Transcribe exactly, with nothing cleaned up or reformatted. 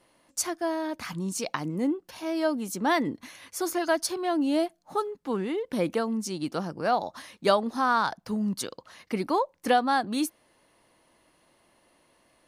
차가 다니지 않는 폐역이지만 소설가 최명희의 혼불 배경지이기도 하고요. 영화 동주, 그리고 드라마 미스